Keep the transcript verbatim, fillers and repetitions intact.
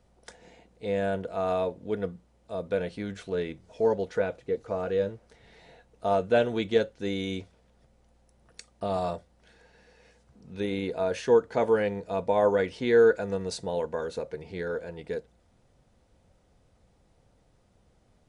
and uh, wouldn't have uh, been a hugely horrible trap to get caught in. Uh, then we get the uh, the uh, short covering uh, bar right here, and then the smaller bars up in here, and you get